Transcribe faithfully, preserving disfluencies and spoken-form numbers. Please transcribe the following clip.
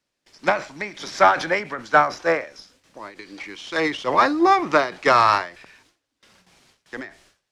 Not for me, it's for Sergeant Abrams downstairs. Why didn't you say so? I love that guy. Come here.